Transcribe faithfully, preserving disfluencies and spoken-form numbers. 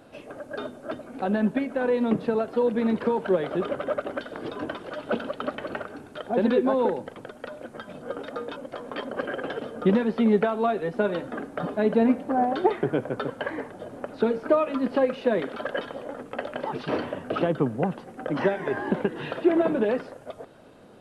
and then beat that in until that's all been incorporated. Then a bit more. You've never seen your dad like this, have you? Hey, Jenny? No. So it's starting to take shape. Shape of what? Exactly. Do you remember this?